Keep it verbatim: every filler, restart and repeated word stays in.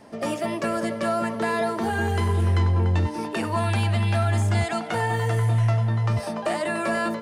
Even through the door without a word, you won't even notice, little bird. Better off